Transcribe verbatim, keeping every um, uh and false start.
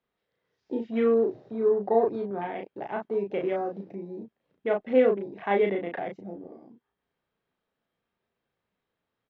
if you you go in right like after you get your degree your pay will be higher than the guys if I'm not wrong